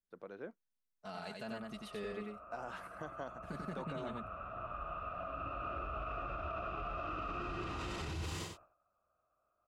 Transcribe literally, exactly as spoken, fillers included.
¿Te parece? Ay, tan antichévere. Ah, toca.